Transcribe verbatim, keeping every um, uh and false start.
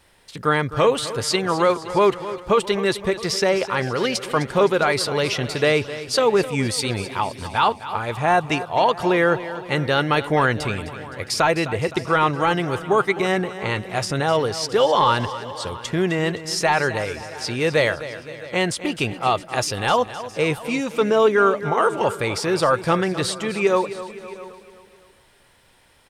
Instagram post, the singer wrote, quote, posting this pic to say, I'm released from COVID isolation today, so if you see me out and about, I've had the all clear and done my quarantine. Excited to hit the ground running with work again, and S N L is still on, so tune in Saturday. See you there. And speaking of S N L, a few familiar Marvel faces are coming to Studio